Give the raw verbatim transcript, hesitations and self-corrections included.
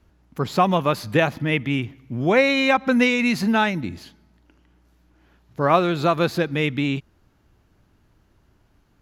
For some of us, death may be way up in the eighties and nineties. For others of us, it may be